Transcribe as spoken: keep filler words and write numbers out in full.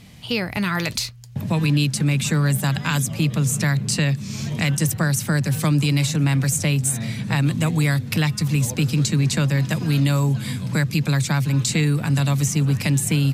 here in Ireland. What we need to make sure is that as people start to uh, disperse further from the initial member states, um, that we are collectively speaking to each other, that we know where people are travelling to, and that obviously we can see